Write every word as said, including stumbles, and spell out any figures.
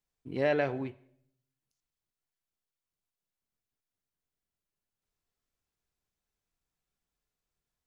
يا لهوي.